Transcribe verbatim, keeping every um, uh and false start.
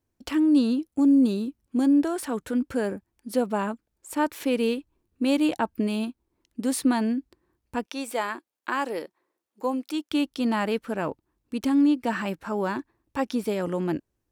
बिथांनि उननि मोनद' सावथुनफोर जवाब, सात फेरे, मेरे अपने, दुश्मन, पाकीजा आरो गोमती के किनारेफोराव बिथांनि गाहाय फावआ पाकीजायावल'मोन।